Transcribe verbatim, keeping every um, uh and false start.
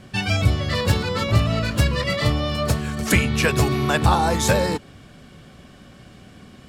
Finge d'un mai paese